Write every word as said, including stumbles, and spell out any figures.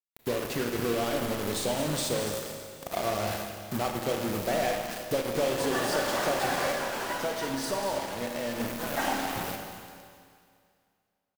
brought a tear to her eye in one of the songs, so uh, not because we were bad, but because it was such a touching, touching song. And, and